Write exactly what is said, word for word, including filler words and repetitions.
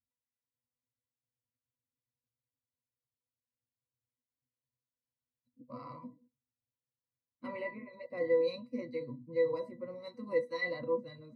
Wow. A mí la que me cayó bien, que llegó llegó así por un momento, fue esta de la rusa, no